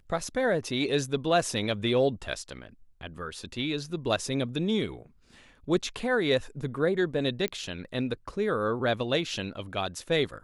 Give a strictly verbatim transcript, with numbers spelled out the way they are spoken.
Prosperity is the blessing of the Old Testament. Adversity is the blessing of the New, which carrieth the greater benediction and the clearer revelation of God's favor.